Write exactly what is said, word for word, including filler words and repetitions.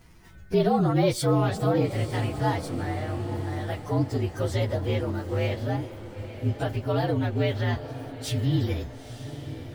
Però non è solo una storia di trent'anni fa, insomma, è un racconto di cos'è davvero una guerra, in particolare una guerra civile,